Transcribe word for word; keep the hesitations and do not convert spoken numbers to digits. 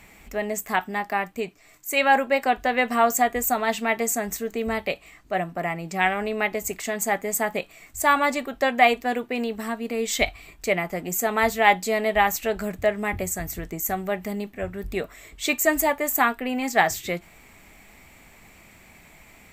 અને સ્થાપના કાળથી જ સેવારૂપે કર્તવ્ય ભાવ સાથે સમાજ માટે, સંસ્કૃતિ માટે, પરંપરાની જાળવણી માટે શિક્ષણ સાથે સાથે સામાજિક ઉત્તરદાયિત્વ રૂપે નિભાવી રહી છે, જેના થકી સમાજ, રાજ્ય અને રાષ્ટ્ર ઘડતર માટે સંસ્કૃતિ સંવર્ધનની પ્રવૃત્તિઓ શિક્ષણ સાથે સાંકળીને રાષ્ટ્રીય